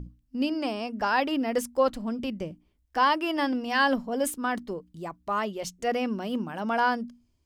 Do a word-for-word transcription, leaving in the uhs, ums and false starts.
ನಿನ್ನೆ ಗಾಡಿ ನಡಸ್ಕೋತ್ ಹೊಂಟಿದ್ದೆ, ಕಾಗಿ ನನ್ ಮ್ಯಾಲ್ ಹೊಲಸ್ ಮಾಡ್ತು ಯಪ್ಪಾ ಎಷ್ಟರೇ ಮೈ ಮಳಮಳ ಅಂತು.